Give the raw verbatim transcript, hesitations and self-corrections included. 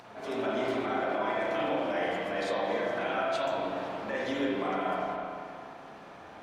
ซึ่งวันนี้ที่มากันน้อยทั้งหมดในในสองเนี่ยแต่ละช่องได้ยื่นมา